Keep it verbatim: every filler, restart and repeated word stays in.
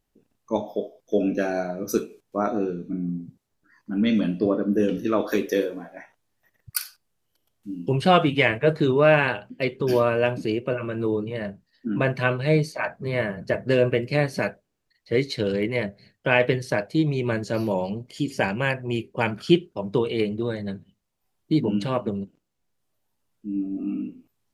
ก็คงจะรู้สึกว่าเออมันมันไม่เหมือนตัวเดิมๆที่เราเคยเจอมานะผมชอบอีกอย่างก็คือว่าไอตัวรังสีปรมาณูเนี่ยมันทำให้สัตว์เนี่ยจากเดิมเป็นแค่สัตว์เฉยๆเนี่ยกลายเป็นสัตว์ที่มีมันสมองที่สามารถมีความคิดของตัวเองด้วยนะที่ผมชอบตรงนี้